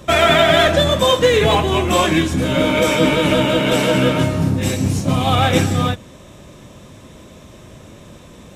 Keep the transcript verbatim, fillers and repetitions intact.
Inside my